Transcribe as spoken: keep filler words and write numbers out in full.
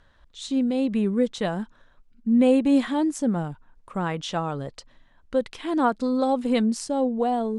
"She may be richer, may be handsomer," cried Charlotte, "but cannot love him so well.